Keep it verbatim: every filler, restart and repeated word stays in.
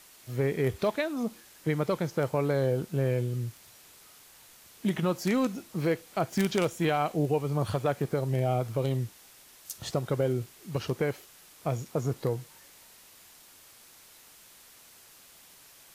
וטוקנס, ועם הטוקנס אתה יכול ל- ל- לקנות ציוד, והציוד של עשייה הוא רוב הזמן חזק יותר מהדברים שאתה מקבל בשוטף, אז, אז זה טוב.